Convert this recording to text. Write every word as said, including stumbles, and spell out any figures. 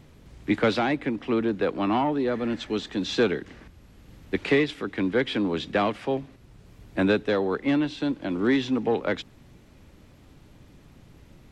because I concluded that when all the evidence was considered, the case for conviction was doubtful and that there were innocent and reasonable explanations.